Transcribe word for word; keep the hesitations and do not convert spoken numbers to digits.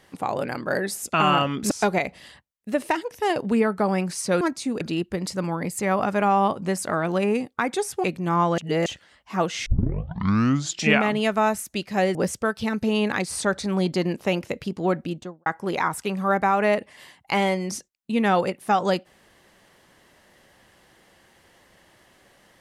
follow numbers. Um, um okay. The fact that we are going so too deep into the Mauricio of it all this early, I just want to acknowledge how sh- too yeah. many of us, because Whisper campaign, I certainly didn't think that people would be directly asking her about it. And, you know, it felt like